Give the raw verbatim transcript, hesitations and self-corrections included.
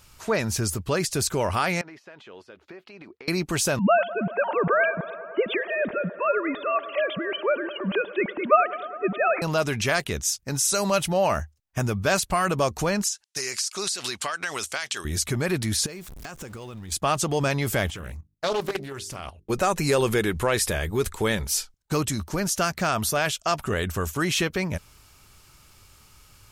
Quince is the place to score high-end essentials at fifty to eighty percent less than stellar brands. Get your hands on buttery soft cashmere sweaters from just sixty bucks, Italian leather jackets, and so much more. And the best part about Quince, they exclusively partner with factories committed to safe, ethical, and responsible manufacturing. Elevate your style without the elevated price tag with Quince. Go to quince dot com slash upgrade for free shipping.